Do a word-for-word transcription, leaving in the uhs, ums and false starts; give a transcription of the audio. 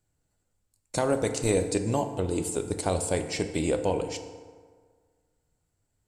Kara Bekir did not believe that the caliphate should be abolished.